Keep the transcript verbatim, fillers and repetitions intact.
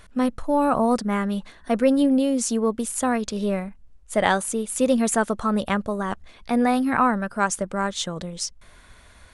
My poor old mammy, I bring you news you will be sorry to hear, said Elsie, seating herself upon the ample lap and laying her arm across the broad shoulders.